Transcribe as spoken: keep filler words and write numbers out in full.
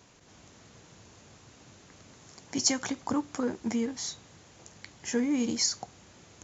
видеоклип группы вирус жую ириску